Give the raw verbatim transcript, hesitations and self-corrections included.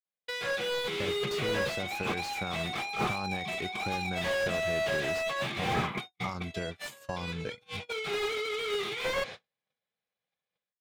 F two suffers from chronic equipment shortages and underfunding.